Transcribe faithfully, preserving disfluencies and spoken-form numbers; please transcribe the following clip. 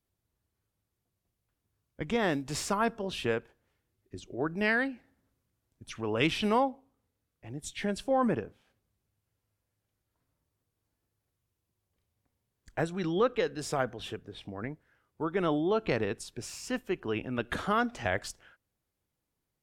Again, discipleship is ordinary, it's relational, and it's transformative. As we look at discipleship this morning, we're going to look at it specifically in the context